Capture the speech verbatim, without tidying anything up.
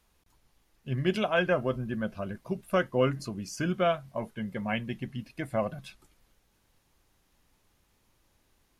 Im Mittelalter wurden die Metalle Kupfer, Gold sowie Silber auf dem Gemeindegebiet gefördert.